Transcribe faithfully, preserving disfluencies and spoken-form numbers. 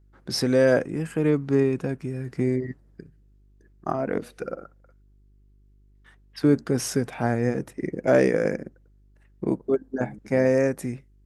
بس اللي هي يخرب بيتك يا كي. عرفت. سويت قصة حياتي، أيوة أيوة. وكل حكاياتي.